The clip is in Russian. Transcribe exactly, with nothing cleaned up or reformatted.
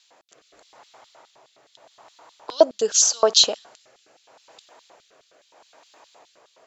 отдых в сочи